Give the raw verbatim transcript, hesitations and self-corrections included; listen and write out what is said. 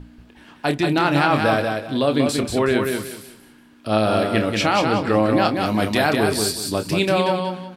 I did, I not, did not have, have that, that loving, loving supportive, supportive uh, you know, uh, childhood, childhood growing, growing up. up. You know, my, my dad, dad was Latino. Latino.